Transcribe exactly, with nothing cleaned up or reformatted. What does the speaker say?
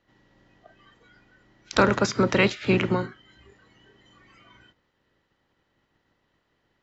только смотреть фильмы